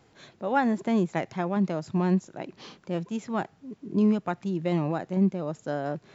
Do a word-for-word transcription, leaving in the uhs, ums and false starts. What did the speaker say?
but what I understand is like Taiwan there was once like they have this what New Year party event or what then there was a